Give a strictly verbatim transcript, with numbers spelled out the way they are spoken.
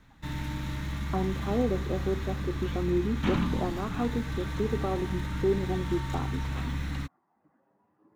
Einen Teil des erwirtschafteten Vermögens setzte er nachhaltig zur städtebaulichen Beschönerung Wiesbadens ein.